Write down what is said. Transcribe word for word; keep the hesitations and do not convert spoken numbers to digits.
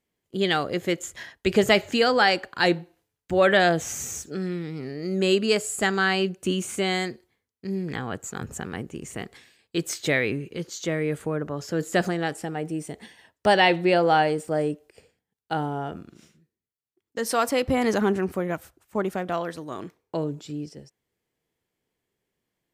you know, if it's because I feel like I bought a maybe a semi-decent. No, it's not semi-decent. It's Jerry. It's Jerry affordable. So it's definitely not semi-decent. But I realized like um, the saute pan is one hundred forty-five dollars alone. Oh, Jesus.